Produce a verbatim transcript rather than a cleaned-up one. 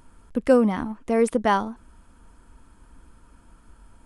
But go now, there is the bell.